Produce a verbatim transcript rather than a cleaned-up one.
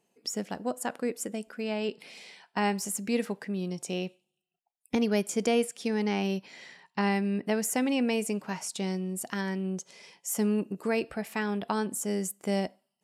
of like WhatsApp groups that they create. Um, so it's a beautiful community. Anyway, today's Q and A, um, there were so many amazing questions and some great profound answers that